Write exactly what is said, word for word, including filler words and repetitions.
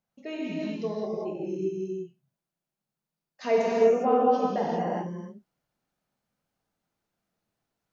พี่ก็ยังเห็นทำตัวปกติดีใครจะไปรู้ว่าลูกคิดแบบนั้น